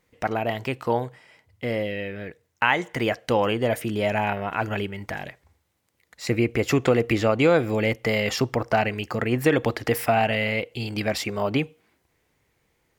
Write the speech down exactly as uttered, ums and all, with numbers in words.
parlare anche con eh, altri attori della filiera agroalimentare. Se vi è piaciuto l'episodio e volete supportare Mi Corrizze, lo potete fare in diversi modi.